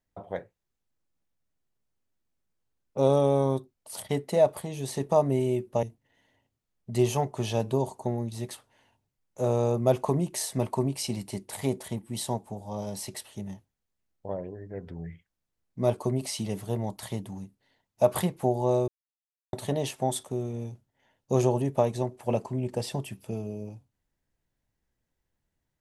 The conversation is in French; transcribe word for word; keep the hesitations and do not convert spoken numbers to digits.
après. Euh, Traiter après, je sais pas, mais pas des gens que j'adore, comment ils expriment. Euh, Malcolm X, Malcolm X, il était très très puissant pour euh, s'exprimer. Ouais, il est doué. Malcolm X, il est vraiment très doué. Après, pour euh, entraîner, je pense que aujourd'hui, par exemple, pour la communication, tu peux.